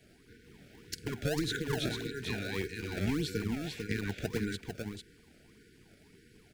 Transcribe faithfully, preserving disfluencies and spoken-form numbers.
I pull these cards out, and I, and I use them, and I put them, I put them as